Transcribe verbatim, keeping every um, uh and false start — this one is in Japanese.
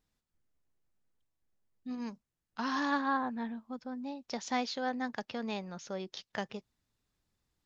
うん。ああ、なるほどね。じゃあ最初はなんか去年のそういうきっかけ。